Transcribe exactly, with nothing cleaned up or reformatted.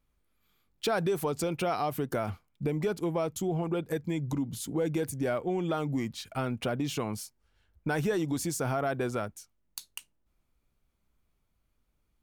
Chad dey for Central Africa. Dem get over two hundred ethnic groups wey get their own language and traditions. Na here you go see Sahara Desert.